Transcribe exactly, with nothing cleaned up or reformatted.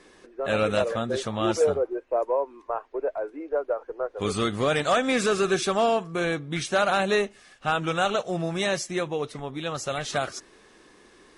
ارادتمند شما هستم. رادیو سبا محمود عزیزم در خدمتم. بزرگوارین. آقای میرزازاده شما بیشتر اهل حمل و نقل عمومی هستی یا با اتومبیل مثلا شخصی؟